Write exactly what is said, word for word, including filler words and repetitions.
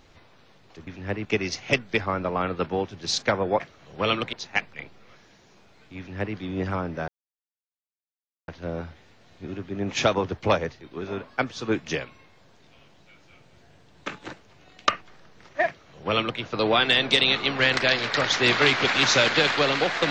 To even had him get his head behind the line of the ball to discover what, well, I'm looking, it's happening. Even had he been behind that, uh, he would have been in trouble to play it. It was an absolute gem. Well, I'm looking for the one and getting it. Imran going across there very quickly. So Dirk Wellham off the